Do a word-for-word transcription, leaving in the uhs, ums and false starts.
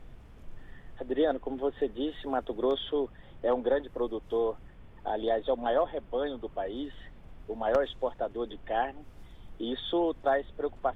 Adriano, como você disse, Mato Grosso é um grande produtor, aliás, é o maior rebanho do país, o maior exportador de carne, e isso traz preocupação